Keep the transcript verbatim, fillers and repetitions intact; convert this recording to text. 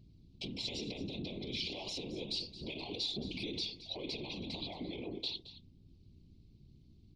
Die Präsidentin der Milchstraße wird, wenn alles gut geht, heute Nachmittag angelobt.